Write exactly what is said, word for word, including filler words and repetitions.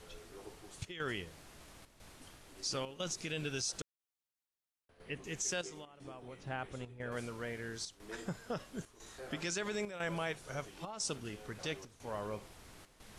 Period. So let's get into this story. It, it says a lot about what's happening here in the Raiders. Because everything that I might have possibly predicted for our